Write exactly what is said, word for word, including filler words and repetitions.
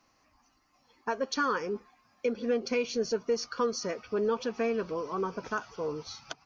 At the time, implementations of this concept were not available on other platforms.